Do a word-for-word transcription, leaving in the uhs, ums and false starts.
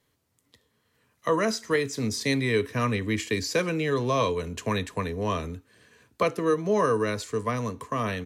Arrest rates in San Diego County reached a seven-year low in twenty twenty-one, but there were more arrests for violent crime